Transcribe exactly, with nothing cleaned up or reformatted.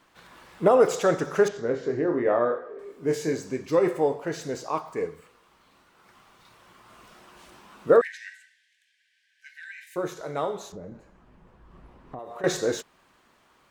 Now let's turn to Christmas. So here we are. This is the joyful Christmas octave. Very joyful. The very first announcement of Christmas